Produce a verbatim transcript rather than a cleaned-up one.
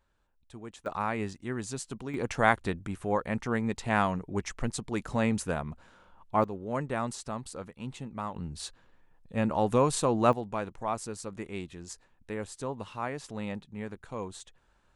to which the eye is irresistibly attracted before entering the town which principally claims them, are the worn-down stumps of ancient mountains, and although so leveled by the process of the ages, they are still the highest land near the coast,